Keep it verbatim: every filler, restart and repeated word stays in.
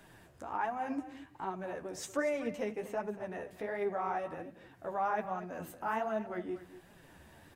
the island, um, and it was free. You take a seven-minute ferry ride and arrive on this island where you